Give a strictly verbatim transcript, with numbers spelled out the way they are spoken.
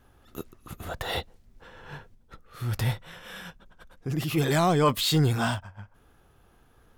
我得，我得离月亮还要便宜啊！